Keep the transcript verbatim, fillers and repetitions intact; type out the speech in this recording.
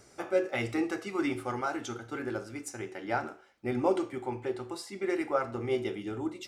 IPad è il tentativo di informare i giocatori della Svizzera italiana nel modo più completo possibile riguardo media videoludici